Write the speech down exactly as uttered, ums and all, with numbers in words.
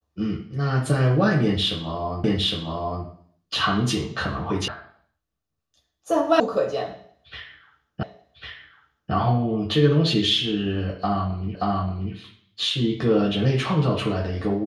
嗯，那在外面什么面什么场景可能会讲？在外不可见。然后这个东西是，嗯嗯，是一个人类创造出来的一个物